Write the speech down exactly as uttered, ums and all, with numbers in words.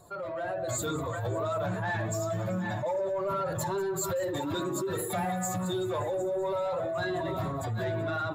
A rabbit took a whole lot of hats, a whole lot of time spent looking to the facts. Took a whole lot of planning to make my